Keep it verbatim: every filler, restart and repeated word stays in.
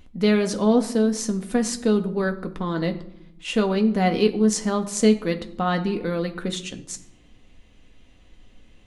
There is also some frescoed work upon it, showing that it was held sacred by the early Christians.